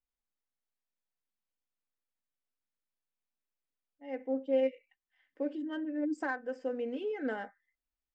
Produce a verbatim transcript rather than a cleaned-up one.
É, porque, porque no aniversário da sua menina.